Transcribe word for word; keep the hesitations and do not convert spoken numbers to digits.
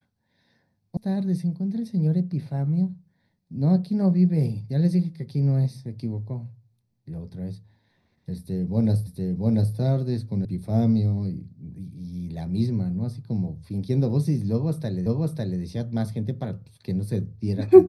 Buenas tardes, ¿se encuentra el señor Epifamio? No, aquí no vive. Ya les dije que aquí no es, se equivocó. Y la otra vez, este, buenas, este, buenas tardes con Epifamio y, y- y la misma, ¿no? Así como fingiendo voces y luego hasta le, luego hasta le decía más gente para pues, que no se diera cuenta